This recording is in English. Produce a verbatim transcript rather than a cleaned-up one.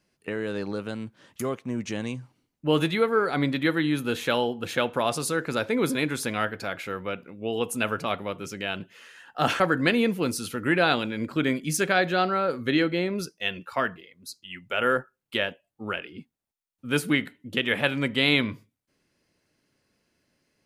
area they live in. York, New Guinea. Well, did you ever, I mean, did you ever use the shell, the shell processor? Because I think it was an interesting architecture, but well, let's never talk about this again. Uh, covered many influences for Grid Island, including isekai genre, video games, and card games. You better get ready. This week, get your head in the game.